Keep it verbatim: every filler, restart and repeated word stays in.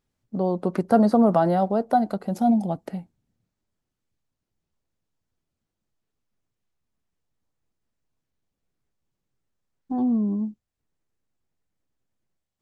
너도 비타민 선물 많이 하고 했다니까 괜찮은 것 같아. 음.